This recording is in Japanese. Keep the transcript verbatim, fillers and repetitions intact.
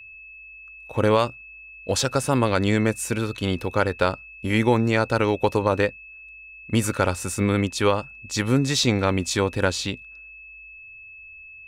これはお釈迦様が入滅するときに説かれた遺言にあたるお言葉で、自ら進む道は自分自身が道を照らし、